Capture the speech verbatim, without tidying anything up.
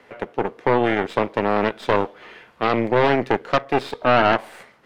to put a pulley or something on it, so I'm going to cut this off